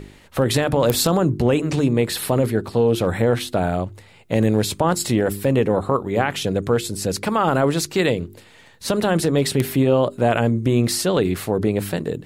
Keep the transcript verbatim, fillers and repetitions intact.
For example, if someone blatantly makes fun of your clothes or hairstyle, and in response to your offended or hurt reaction, the person says, "Come on, I was just kidding," sometimes it makes me feel that I'm being silly for being offended.